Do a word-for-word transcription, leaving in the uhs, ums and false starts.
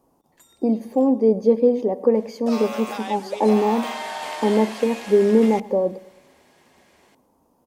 Il fonde et dirige la collection de référence allemande en matière de nématodes.